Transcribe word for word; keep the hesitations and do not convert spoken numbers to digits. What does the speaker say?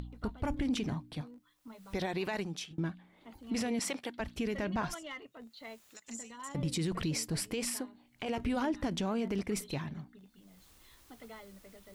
o proprio in ginocchio. Per arrivare in cima bisogna sempre partire dal basso. La presenza di Gesù Cristo stesso è la più alta gioia del cristiano.